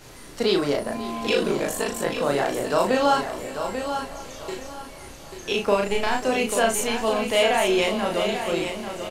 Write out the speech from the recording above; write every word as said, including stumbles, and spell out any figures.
Tri u jedan. I Udruga Srce koja je dobila i koordinatorica svih volontera i jedna od onih koji